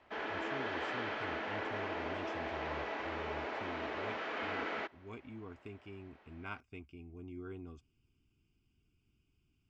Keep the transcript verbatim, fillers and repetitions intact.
I'm sure there's some kind of internal dimension to that, um, to what you what you are thinking and not thinking when you are in those